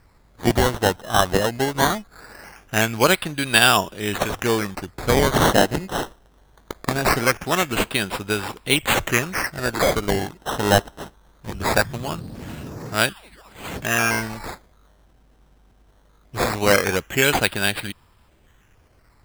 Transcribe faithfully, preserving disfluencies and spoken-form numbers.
videos that are available now. And what I can do now is just go into player settings, and I select one of the skins. So there's eight skins, and I just select the second one, right? And this is where it appears. I can actually